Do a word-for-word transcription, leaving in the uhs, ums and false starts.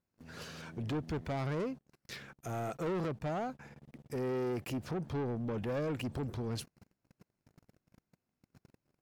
de préparer euh, un repas et qui prend pour modèle, qui prend pour